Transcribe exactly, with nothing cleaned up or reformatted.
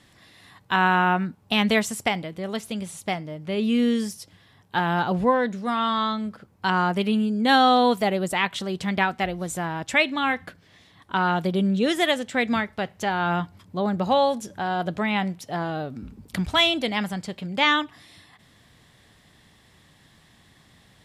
Um, and they're suspended. Their listing is suspended. They used uh, a word wrong. Uh, they didn't know that it was actually turned out that it was a trademark. Uh, they didn't use it as a trademark, but uh, lo and behold, uh, the brand uh, complained and Amazon took him down.